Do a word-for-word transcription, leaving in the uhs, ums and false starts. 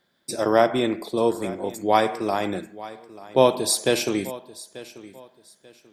Arabian clothing of white linen, bought especially